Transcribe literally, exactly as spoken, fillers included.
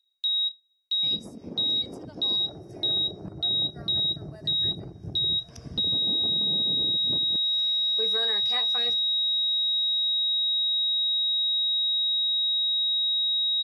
Case and into the hole through a rubber grommet for weatherproofing. We've run our cat five